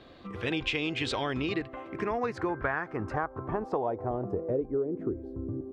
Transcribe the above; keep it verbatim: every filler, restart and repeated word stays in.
If any changes are needed, you can always go back and tap the pencil icon to edit your entries.